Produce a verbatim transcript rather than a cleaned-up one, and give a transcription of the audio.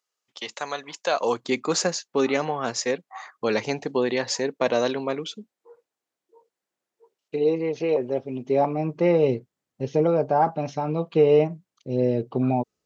que está mal vista o qué cosas podríamos hacer o la gente podría hacer para darle un mal uso? Sí, sí, sí, definitivamente, eso es lo que estaba pensando que, eh, como